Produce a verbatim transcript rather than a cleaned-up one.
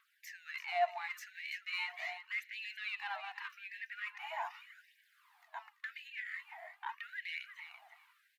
to it, add more into it, and then next thing you know, you're gonna look up and you're gonna be like, damn, I'm I'm here, I'm doing it.